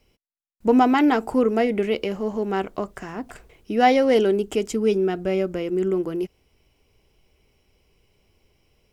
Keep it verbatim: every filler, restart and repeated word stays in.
Boma ma Nakuru mayudore e hoho mar okak ywayo welo nikech winy mabeyo beyo miluongo ni